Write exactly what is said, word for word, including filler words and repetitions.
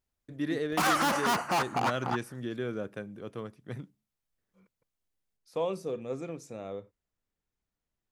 Biri eve gelince nar diyesim geliyor zaten otomatikmen. Son sorun hazır mısın abi?